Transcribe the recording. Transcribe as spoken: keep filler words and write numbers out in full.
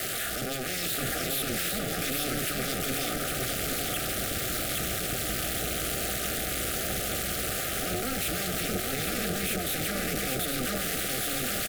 March nineteenth, the United Nations Security Council